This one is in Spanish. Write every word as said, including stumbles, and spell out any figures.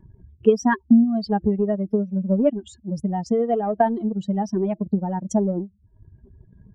que esa no es la prioridad de todos los gobiernos. Desde la sede de la OTAN en Bruselas, Amaia Portugal, arratsalde on.